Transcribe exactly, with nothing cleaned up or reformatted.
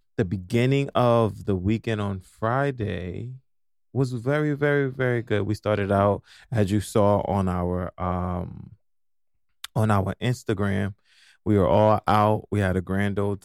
the beginning of the weekend on Friday was very, very, very good. We started out, as you saw on our um on our Instagram. We were all out. We had a grand old